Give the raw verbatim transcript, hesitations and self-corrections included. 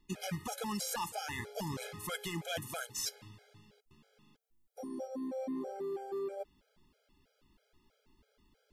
I'm back on Sapphire, only for Game Boy Advance.